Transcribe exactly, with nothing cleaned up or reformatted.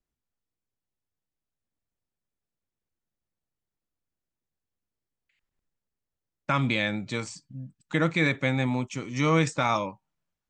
También, yo s- creo que depende mucho. Yo he estado